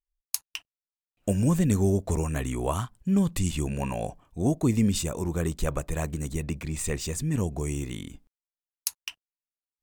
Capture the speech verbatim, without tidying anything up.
Ũmũthĩ nĩ gũgũkorwo na riũa, no ti hiũ mũno. Gũkũ ithimi cia ũrugarĩ ikĩambatĩra nginyagia degree Celsius mĩrongo ĩrĩ.